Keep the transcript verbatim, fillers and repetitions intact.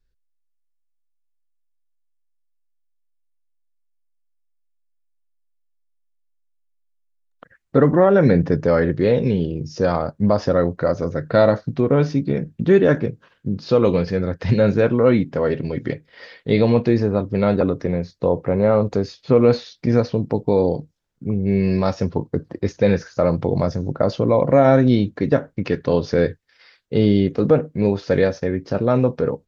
Pero probablemente te va a ir bien y sea, va a ser algo que vas a sacar a futuro, así que yo diría que solo concéntrate en hacerlo y te va a ir muy bien. Y como tú dices, al final ya lo tienes todo planeado, entonces solo es quizás un poco mm, más enfocado, tienes que estar un poco más enfocado solo a ahorrar y que ya, y que todo se dé. Y pues bueno, me gustaría seguir charlando, pero